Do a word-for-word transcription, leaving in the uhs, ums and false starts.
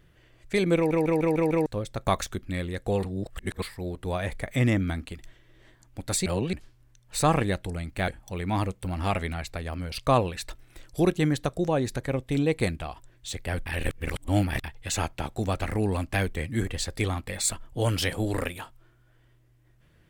Filmi toista kaksikymmentäneljä kolme ehkä enemmänkin, mutta siinä oli sarjatulen käy oli mahdottoman harvinaista ja myös kallista. Hurjimmista kuvaajista kerrottiin legendaa. Se käyttää nomeja ja saattaa kuvata rullan täyteen yhdessä tilanteessa. On se hurja.